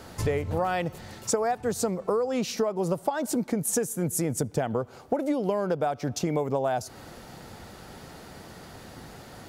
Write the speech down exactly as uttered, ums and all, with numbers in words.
State. Ryan, so after some early struggles to find some consistency in September, what have you learned about your team over the last